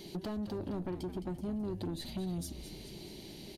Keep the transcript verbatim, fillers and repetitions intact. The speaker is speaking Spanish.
Por tanto, la participación de otros genes